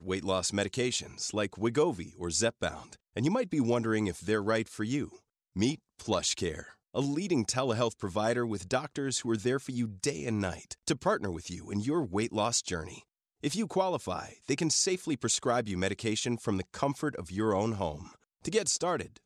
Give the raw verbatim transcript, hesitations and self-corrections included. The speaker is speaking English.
weight loss medications like Wegovy or Zepbound, and you might be wondering if they're right for you. Meet PlushCare, a leading telehealth provider with doctors who are there for you day and night to partner with you in your weight loss journey. If you qualify, they can safely prescribe you medication from the comfort of your own home. To get started,